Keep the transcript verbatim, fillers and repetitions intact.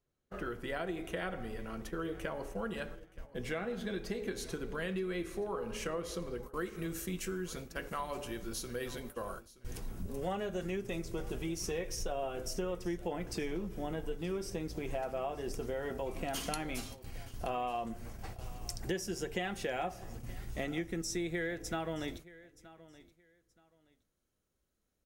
at the Audi Academy in Ontario, California, and Johnny's going to take us to the brand new A four and show us some of the great new features and technology of this amazing car. One of the new things with the V six, uh, it's still a three point two. One of the newest things we have out is the variable cam timing. Um, this is a camshaft, and you can see here it's not only